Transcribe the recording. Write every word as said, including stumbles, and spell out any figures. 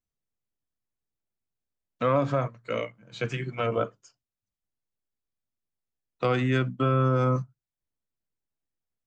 اه فاهمك، اه مش هتيجي في دماغي الوقت. طيب آه،